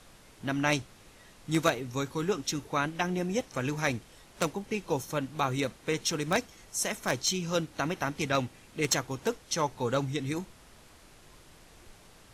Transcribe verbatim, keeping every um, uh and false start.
năm nay. Như vậy, với khối lượng chứng khoán đang niêm yết và lưu hành, Tổng công ty cổ phần bảo hiểm Petrolimex sẽ phải chi hơn tám mươi tám tỷ đồng để trả cổ tức cho cổ đông hiện hữu.